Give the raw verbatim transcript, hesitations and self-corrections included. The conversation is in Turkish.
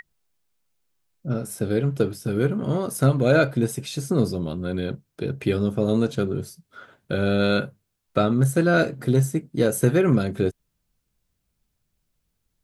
Ha, severim tabii severim ama sen bayağı klasik işçisin o zaman. Hani pi- piyano falan da çalıyorsun. Ee, Ben mesela klasik ya severim ben klasik.